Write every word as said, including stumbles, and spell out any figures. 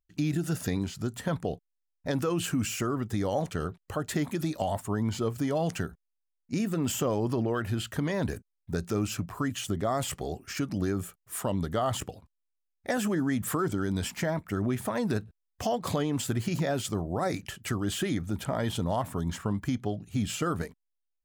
eat of the things of the temple, and those who serve at the altar partake of the offerings of the altar. Even so the Lord has commanded that those who preach the gospel should live from the gospel. As we read further in this chapter, we find that Paul claims that he has the right to receive the tithes and offerings from people he's serving.